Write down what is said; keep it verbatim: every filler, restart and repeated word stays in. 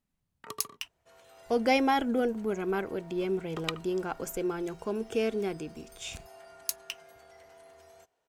Ogai mar duond bura mar O D M Raila Odinga osemanyo kom ker nyadibich.